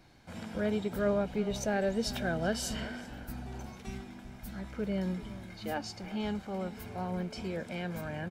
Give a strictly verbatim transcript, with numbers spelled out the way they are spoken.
ready to grow up either side of this trellis. I put in just a handful of volunteer amaranth.